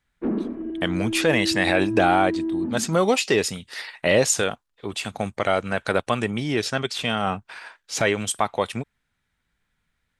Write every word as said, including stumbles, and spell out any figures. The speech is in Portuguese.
É muito diferente, né? Realidade e tudo. Mas assim, mas eu gostei, assim. Essa eu tinha comprado na época da pandemia. Você lembra que tinha... Saiu uns pacotes